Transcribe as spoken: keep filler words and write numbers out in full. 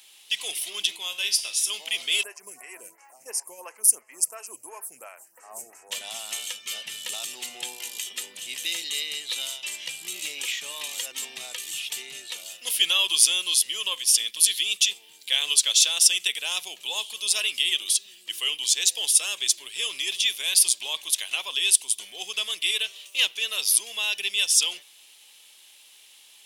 e confunde com a da Estação Primeira de Mangueira, escola que o sambista ajudou a fundar. Alvorada, lá no morro, que beleza, ninguém chora, não há tristeza. No final dos anos mil novecentos e vinte, Carlos Cachaça integrava o Bloco dos Arengueiros e foi um dos responsáveis por reunir diversos blocos carnavalescos do Morro da Mangueira em apenas uma agremiação.